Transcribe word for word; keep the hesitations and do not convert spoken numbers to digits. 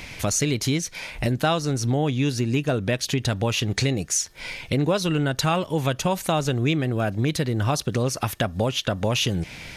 facilities, and thousands more use illegal backstreet abortion clinics. In KwaZulu-Natal, over twelve thousand women were admitted in hospitals after botched abortions.